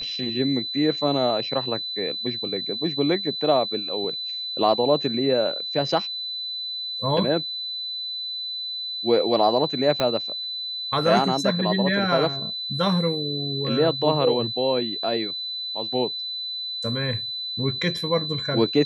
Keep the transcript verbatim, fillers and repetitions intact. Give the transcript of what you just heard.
جيم كتير، فانا اشرح لك البوش بول ليج. البوش بول ليج بتلعب الاول العضلات اللي هي فيها سحب، اه تمام، و- والعضلات اللي هي فيها دفع. عضلات فيعني عندك السحب دي اللي العضلات اللي فيها دفع هي ظهر اللي هي و- الظهر وباي. والباي، ايوه مظبوط. تمام. والكتف برضو الخلفي. وكتف